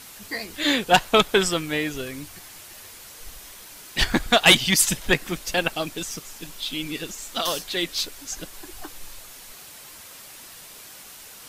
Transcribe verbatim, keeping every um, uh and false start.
Great. That was amazing. I used to think Lieutenant Hummus was a genius. Oh, Jay chose him.